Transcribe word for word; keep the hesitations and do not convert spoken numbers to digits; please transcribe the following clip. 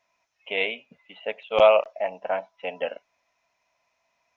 gay, bisexual, and transgender.